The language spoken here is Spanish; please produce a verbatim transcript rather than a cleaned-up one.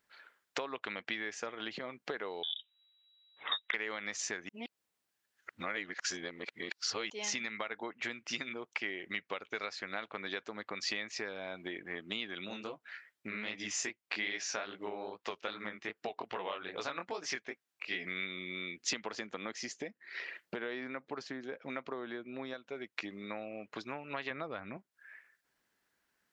todo lo que me pide esa religión, pero creo en ese día. No era de que soy. Entiendo. Sin embargo, yo entiendo que mi parte racional, cuando ya tomé conciencia de, de mí, del mundo, me dice que es algo totalmente poco probable. O sea, no puedo decirte que cien por ciento no existe, pero hay una posibilidad, una probabilidad muy alta de que no, pues no, no haya nada, ¿no?